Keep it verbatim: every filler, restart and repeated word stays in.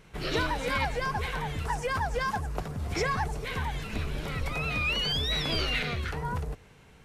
Jazz, jazz, jazz, jazz, jazz, jazz.